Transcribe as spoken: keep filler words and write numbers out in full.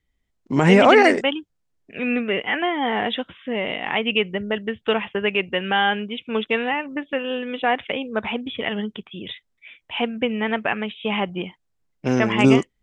ما هي يعني اه يعني. بالنسبة لي، إن ب- انا شخص عادي جدا، بلبس طرح سادة جدا، ما عنديش مشكلة إن أنا البس ال- مش عارفة ايه، ما بحبش الالوان كتير. بحب ان انا ابقى ماشية هادية. فاهم مم، حاجة؟